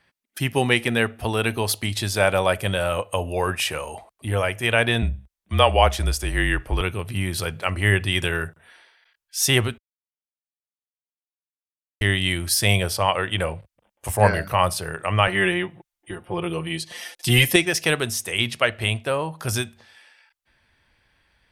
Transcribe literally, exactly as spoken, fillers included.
people making their political speeches at a, like an uh, award show. You're like, dude, I didn't, I'm not watching this to hear your political views. I, I'm here to either see it, but hear you sing a song or, you know, perform yeah. your concert. I'm not here to hear your political views. Do you think this could have been staged by Pink though? Because it,